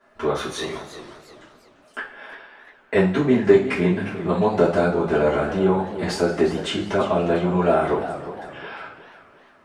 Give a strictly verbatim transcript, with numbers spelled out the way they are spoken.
tua sozinho. En du mil dek kvin, la monda tago de la radio estas dedicita al la junularo.